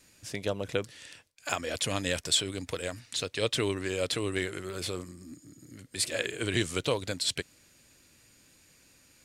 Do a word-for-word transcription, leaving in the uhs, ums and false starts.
sin gamla klubb? Ja, men jag tror han är jättesugen på det. Så att jag tror vi, jag tror vi, alltså, vi ska överhuvudtaget inte spela